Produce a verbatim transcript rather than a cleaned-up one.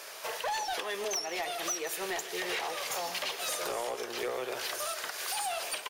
De är månader egentligen med för de äter ju redan. Ja, det gör det.